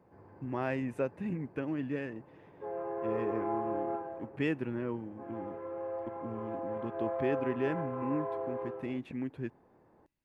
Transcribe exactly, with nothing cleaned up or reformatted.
Mas até então ele é, é o, o Pedro, né? O, o, o, o doutor Pedro, ele é muito competente, muito